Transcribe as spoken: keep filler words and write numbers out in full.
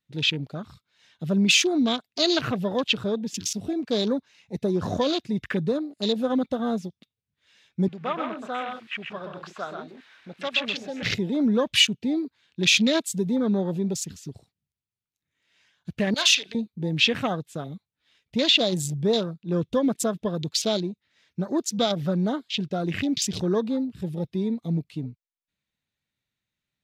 לשם כך, אבל משום מה אין לחברות שחיות בסכסוכים כאלו את היכולת להתקדם אל עבר המטרה הזאת. מדובר במצב שהוא פרדוקסלי, מצב שנושא מחירים לא פשוטים לשני הצדדים המעורבים בסכסוך. הטענה שלי בהמשך ההרצאה תהיה שההסבר לאותו מצב פרדוקסלי נעוץ בהבנה של תהליכים פסיכולוגיים חברתיים עמוקים.